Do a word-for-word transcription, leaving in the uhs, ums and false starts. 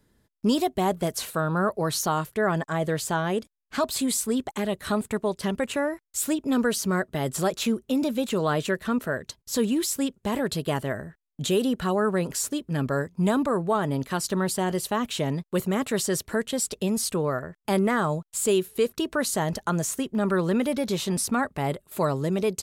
Need a bed that's firmer or softer on either side? Helps you sleep at a comfortable temperature? Sleep Number Smart Beds let you individualize your comfort, so you sleep better together. J D Power ranks Sleep Number number one in customer satisfaction with mattresses purchased in-store. And now, save fifty percent on the Sleep Number Limited Edition Smart Bed for a limited